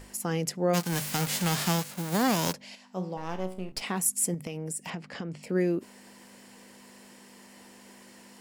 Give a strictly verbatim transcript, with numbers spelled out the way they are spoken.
science world and the functional health world, a lot of new tests and things have come through